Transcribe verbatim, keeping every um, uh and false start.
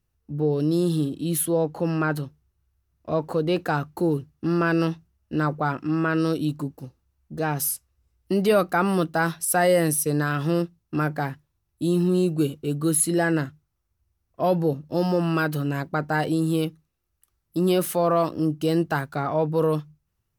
bụ n'ihi isi ọkụ mmadụ ọkụ dịka coal, mmanụ nakwa mmanụ ikuku gas. Ndị ọkammụta sayensị na-ahụ maka ihu igwe egosila na ọ bụ ụmụ mmadụ na-akpata ihe ihe fọrọ nke nta ka ọ bụrụ